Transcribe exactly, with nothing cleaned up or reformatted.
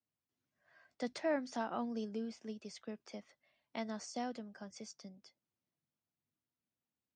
The terms are only loosely descriptive and are seldom consistent.